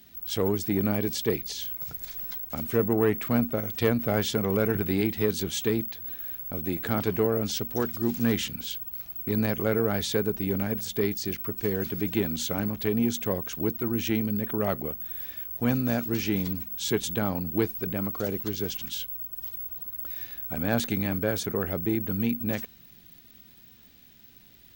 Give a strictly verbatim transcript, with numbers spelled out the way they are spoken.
So is the United States. On February tenth, I sent a letter to the eight heads of state of the Contadora and Support Group nations. In that letter, I said that the United States is prepared to begin simultaneous talks with the regime in Nicaragua when that regime sits down with the democratic resistance. I'm asking Ambassador Habib to meet next